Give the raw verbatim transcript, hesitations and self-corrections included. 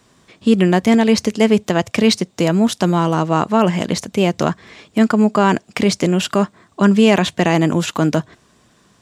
Hiidon-nationalistit levittävät kristittyjä mustamaalaavaa valheellista tietoa, jonka mukaan kristinusko on vierasperäinen uskonto,